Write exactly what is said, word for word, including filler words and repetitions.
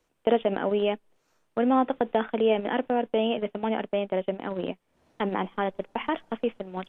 درجة مئوية، والمناطق الداخلية من أربعة وأربعين إلى ثمانية وأربعين درجة مئوية. أما عن حالة البحر خفيف الموج